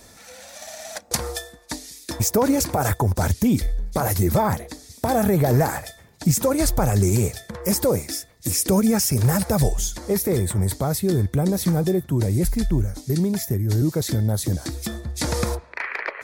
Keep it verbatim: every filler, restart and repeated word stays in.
Historias para compartir, para llevar, para regalar. Historias para leer. Esto es Historias en Alta Voz. Este es un espacio del Plan Nacional de Lectura y Escritura del Ministerio de Educación Nacional.